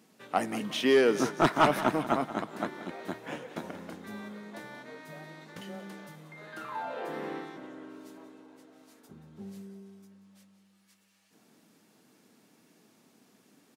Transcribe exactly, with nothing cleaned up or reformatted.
I mean, cheers.